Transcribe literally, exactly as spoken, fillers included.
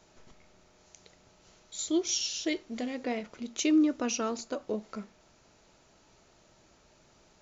слушай дорогая включи мне пожалуйста окко